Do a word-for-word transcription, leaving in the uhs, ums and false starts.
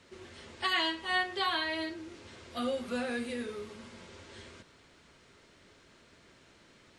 and dying over you.